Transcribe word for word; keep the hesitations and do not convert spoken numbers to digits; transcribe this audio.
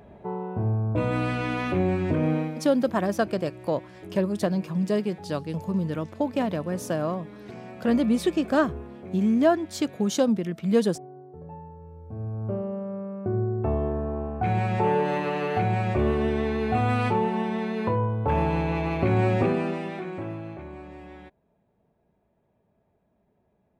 지원도 바랄 수 없게 됐고 결국 저는 경제적인 고민으로 포기하려고 했어요. 그런데 미숙이가 일 년치 고시원비를 빌려줬어요.